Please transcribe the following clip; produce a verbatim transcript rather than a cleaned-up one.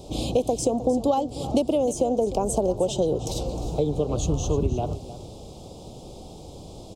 esta acción puntual de prevención del cáncer de cuello de útero. ¿Hay información sobre la